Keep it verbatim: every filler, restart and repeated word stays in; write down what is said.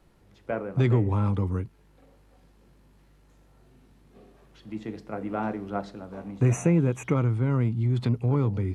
They go wild over it. They say that Stradivari used an oil base